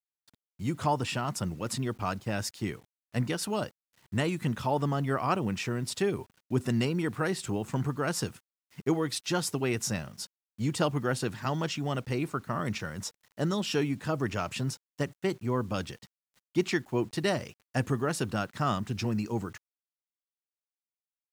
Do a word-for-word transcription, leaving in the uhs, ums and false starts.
You call the shots on what's in your podcast queue. And guess what? Now you can call them on your auto insurance too with the Name Your Price tool from Progressive. It works just the way it sounds. You tell Progressive how much you want to pay for car insurance, and they'll show you coverage options that fit your budget. Get your quote today at progressive dot com to join the over